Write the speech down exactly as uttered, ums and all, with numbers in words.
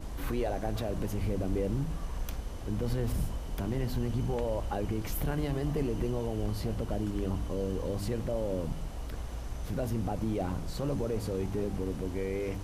fui a la cancha del P S G también. Entonces también es un equipo al que extrañamente le tengo como cierto cariño o, o cierto, cierta simpatía, solo por eso, ¿viste? Por, porque